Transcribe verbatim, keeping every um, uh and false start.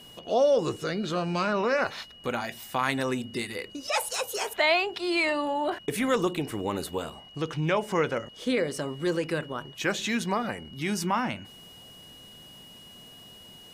all the things on my list. But I finally did it. Yes, yes, yes. Thank you. If you were looking for one as well, look no further. Here's a really good one. Just use mine. Use mine.